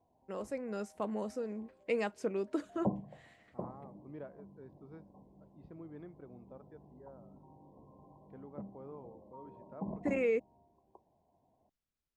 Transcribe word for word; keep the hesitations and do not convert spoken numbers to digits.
conocen, no es famoso en, en absoluto. Ah, pues mira, entonces hice muy bien en preguntarte a ti a qué lugar puedo, puedo visitar, porque Sí,